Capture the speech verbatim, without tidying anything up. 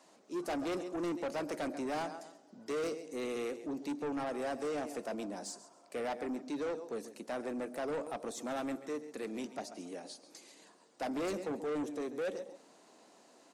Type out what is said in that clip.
y también una importante cantidad de eh, un tipo, una variedad de anfetaminas, que ha permitido pues quitar del mercado aproximadamente tres mil pastillas. También, como pueden ustedes ver,